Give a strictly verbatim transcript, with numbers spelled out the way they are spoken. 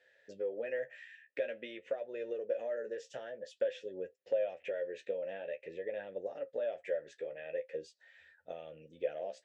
winter going to be probably a little bit harder this time, especially with playoff drivers going at it, because you're going to have a lot of playoff drivers going at it because um, you got Austin